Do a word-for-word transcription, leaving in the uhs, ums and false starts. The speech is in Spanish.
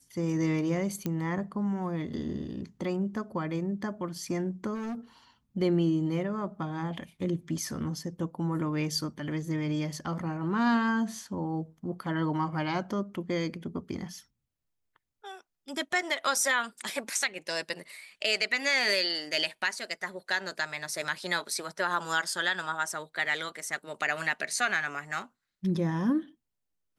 se debería destinar como el treinta o cuarenta por ciento de mi dinero a pagar el piso. No sé tú cómo lo ves, o tal vez deberías ahorrar más o buscar algo más barato. ¿Tú qué, tú qué opinas? Mm, Depende, o sea, pasa que todo depende. Eh, depende del, del espacio que estás buscando también. O sea, imagino, si vos te vas a mudar sola, nomás vas a buscar algo que sea como para una persona nomás, ¿no? Ya.